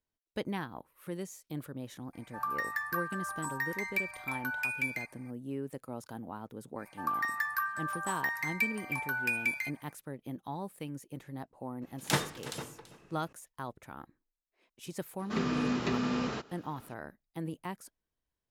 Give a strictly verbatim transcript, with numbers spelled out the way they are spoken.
But now, for this informational interview, we're going to spend a little bit of time talking about the milieu that Girls Gone Wild was working in. And for that, I'm going to be interviewing an expert in all things internet porn and sexscapes, Lux Alptraum. She's a former an author and the ex